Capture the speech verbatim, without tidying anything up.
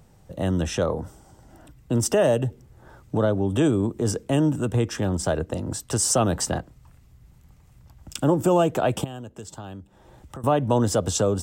end the show. Instead, what I will do is end the Patreon side of things to some extent. I don't feel like I can, at this time, provide bonus episodes